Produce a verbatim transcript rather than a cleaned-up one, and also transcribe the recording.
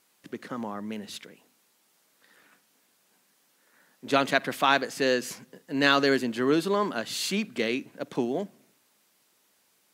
to become our ministry. In John chapter five, it says, now there is in Jerusalem a sheep gate, a pool,